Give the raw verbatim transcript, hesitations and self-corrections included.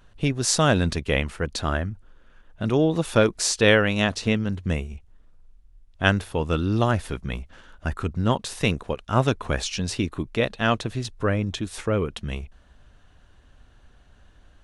He was silent again for a time, and all the folks staring at him and me. And for the life of me, I could not think what other questions he could get out of his brain to throw at me.